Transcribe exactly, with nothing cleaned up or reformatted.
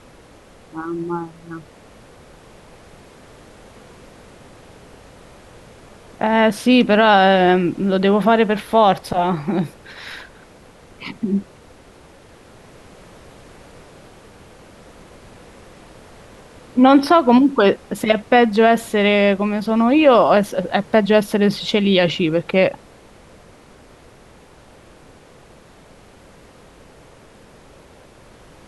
Mamma mia. Eh sì, però ehm, lo devo fare per forza. Non so comunque se è peggio essere come sono io o è, è peggio essere celiaci, perché